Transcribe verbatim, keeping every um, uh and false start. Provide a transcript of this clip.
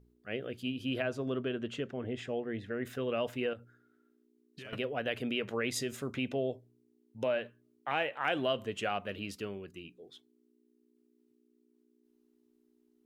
right? Like he he has a little bit of the chip on his shoulder. He's very Philadelphia. So yeah. I get why that can be abrasive for people, but I I love the job that he's doing with the Eagles.